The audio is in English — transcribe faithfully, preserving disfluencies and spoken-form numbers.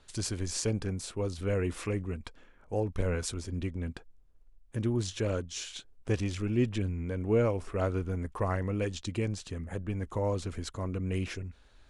Justice of his sentence was very flagrant. All Paris was indignant, and it was judged that his religion and wealth, rather than the crime alleged against him, had been the cause of his condemnation.